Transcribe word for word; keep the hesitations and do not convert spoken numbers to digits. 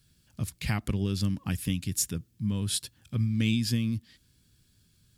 of capitalism. I think it's the most amazing